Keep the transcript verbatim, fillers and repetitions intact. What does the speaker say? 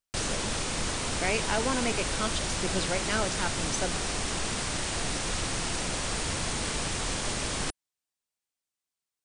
right? I want to make it conscious because right now it's happening subconsciously.